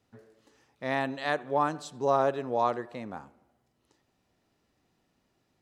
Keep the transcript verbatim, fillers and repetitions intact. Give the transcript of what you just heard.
and at once blood and water came out.